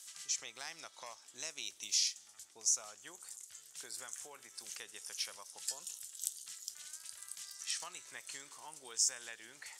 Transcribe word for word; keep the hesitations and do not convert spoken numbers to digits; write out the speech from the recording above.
És még Lime-nak a levét is hozzáadjuk. Közben fordítunk egyet a csevapokon. És van itt nekünk angol zellerünk,